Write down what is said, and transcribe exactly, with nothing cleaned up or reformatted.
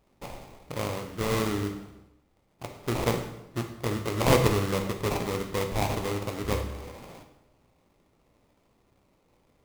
uh, very